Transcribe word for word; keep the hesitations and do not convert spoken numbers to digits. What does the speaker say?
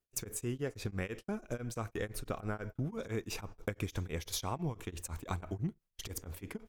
zwei zehnjährige Mädchen, ähm, sagt die eine zu der Anna, du, äh, ich habe äh, gestern mein erstes Schamhaar gekriegt, sagt die Anna, und? Steht's beim Ficken?